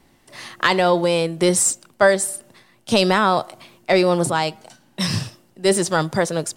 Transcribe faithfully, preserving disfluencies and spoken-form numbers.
I know when this first came out, everyone was like, this is from personal